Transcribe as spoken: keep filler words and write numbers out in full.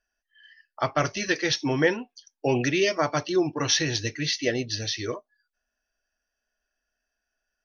A partir d'aquest moment, Hongria va patir un procés de cristianització.